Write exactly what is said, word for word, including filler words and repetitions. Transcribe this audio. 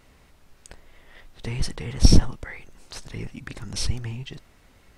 Today is a day to celebrate. It's the day that you become the same age as